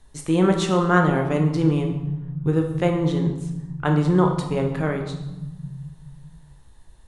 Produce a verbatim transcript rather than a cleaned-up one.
is the immature manner of Endymion with a vengeance, and is not to be encouraged.